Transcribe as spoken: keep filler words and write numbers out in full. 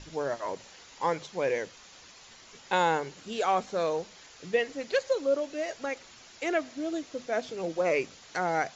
world on Twitter. Um, he also vented just a little bit, like in a really professional way, uh,